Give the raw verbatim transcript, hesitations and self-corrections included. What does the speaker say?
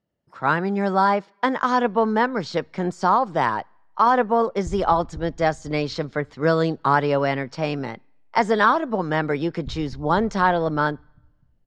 Crime in your life? An Audible membership can solve that. Audible is the ultimate destination for thrilling audio entertainment. As an Audible member, you could choose one title a month